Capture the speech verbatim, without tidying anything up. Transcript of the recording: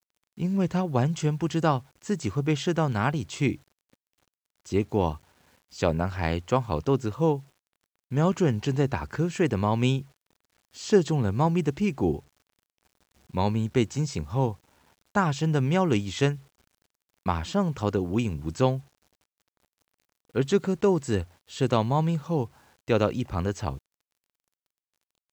因为他完全不知道自己会被射到哪里去。结果，小男孩装好豆子后，瞄准正在打瞌睡的猫咪，射中了猫咪的屁股。猫咪被惊醒后，大声的喵了一声，马上逃得无影无踪。而这颗豆子射到猫咪后，掉到一旁的草。